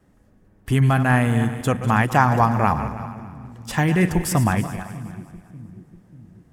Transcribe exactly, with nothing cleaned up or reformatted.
พิมพ์มาในจดหมายจางวางหร่ำใช้ได้ทุกสมัย